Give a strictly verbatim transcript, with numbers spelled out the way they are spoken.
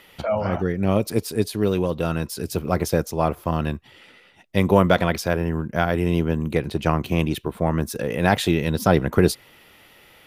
Oh, wow. I agree. No, it's it's it's really well done. It's it's a, like I said, it's a lot of fun. And and going back and like I said, I didn't I didn't even get into John Candy's performance. And actually, and it's not even a criticism.